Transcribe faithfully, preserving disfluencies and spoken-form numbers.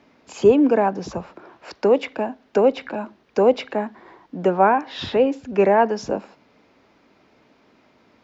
семь градусов в точка точка точка два шесть градусов